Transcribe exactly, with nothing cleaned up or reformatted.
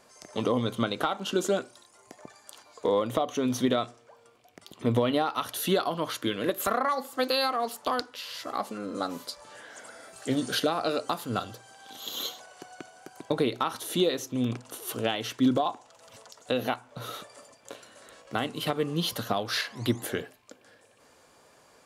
Und holen wir jetzt mal den Kartenschlüssel. Und verabschieden uns wieder. Wir wollen ja acht vier auch noch spielen. Und jetzt raus mit der aus Deutsch Affenland. Im Schla Affenland. Okay, acht vier ist nun freispielbar. Ra Nein, ich habe nicht Rauschgipfel.